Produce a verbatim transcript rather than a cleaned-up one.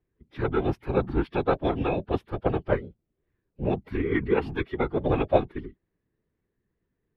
ଶିକ୍ଷା ବ୍ୟବସ୍ଥାର ଧୃଷ୍ଟତାପୂର୍ଣ୍ଣ ଉପସ୍ଥାପନ ପାଇଁ ମୁଁ ଥ୍ରୀ ଇଡିୟଟ୍ସ ଦେଖିବାକୁ ଭଲ ପାଉଥିଲି।